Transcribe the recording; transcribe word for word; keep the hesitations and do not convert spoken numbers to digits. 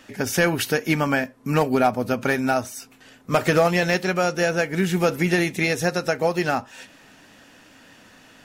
Все уште имаме многу работа пред нас. Македонија не треба да ја загрижуваат две илјади и триесеттата година.